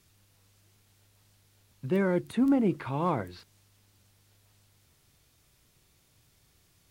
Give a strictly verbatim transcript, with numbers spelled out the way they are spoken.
There are too many cars.